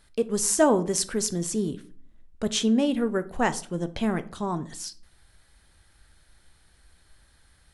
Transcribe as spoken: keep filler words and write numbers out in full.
It was so this Christmas Eve, but she made her request with apparent calmness.